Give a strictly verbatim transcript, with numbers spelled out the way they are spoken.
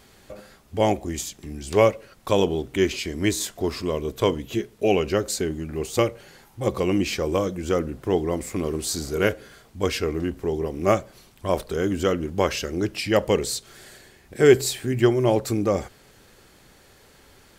Banko ismimiz var. Kalabalık geçeceğimiz koşularda tabii ki olacak sevgili dostlar. Bakalım inşallah güzel bir program sunarım sizlere. Başarılı bir programla haftaya güzel bir başlangıç yaparız. Evet, videomun altında